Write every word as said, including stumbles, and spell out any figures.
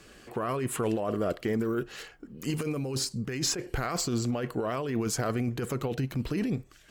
Riley for a lot of that game. There were even the most basic passes Mike Riley was having difficulty completing.